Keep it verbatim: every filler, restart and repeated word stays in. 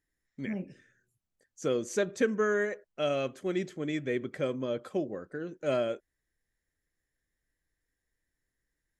Yeah. Like, so September of twenty twenty, they become a co-worker. Uh,